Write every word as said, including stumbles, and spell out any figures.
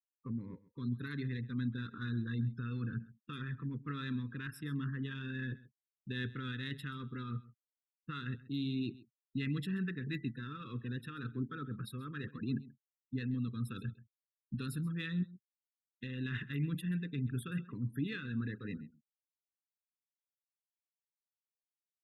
como contrarios directamente a la dictadura. ¿Sabes? Es como pro-democracia más allá de, de pro-derecha o pro... ¿Sabes? Y, y hay mucha gente que ha criticado o que le ha echado la culpa a lo que pasó a María Corina y a Edmundo González. Entonces, más bien, eh, la, hay mucha gente que incluso desconfía de María Corina.